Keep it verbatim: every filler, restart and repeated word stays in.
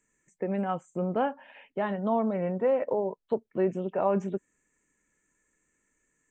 sistemin aslında yani normalinde o toplayıcılık, avcılık